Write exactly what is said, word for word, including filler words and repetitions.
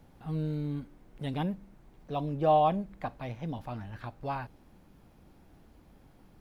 อืมอย่างนั้นลองย้อนกลับไปให้หมอฟังหน่อยนะครับว่า